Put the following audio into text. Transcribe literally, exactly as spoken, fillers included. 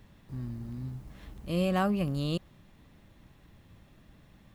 อืมเอ๊ะแล้วอย่างนี้